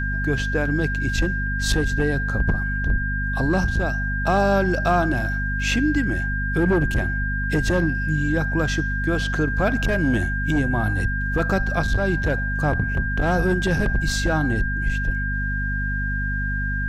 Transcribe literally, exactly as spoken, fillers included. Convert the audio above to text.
göstermek için secdeye kapandı. Allah da al-ane, şimdi mi, ölürken, ecel yaklaşıp göz kırparken mi iman et? Fakat asayte kabl, daha önce hep isyan etmiştin.